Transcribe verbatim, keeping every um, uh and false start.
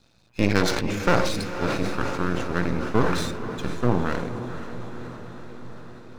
He has confessed that he prefers writing books to film writing.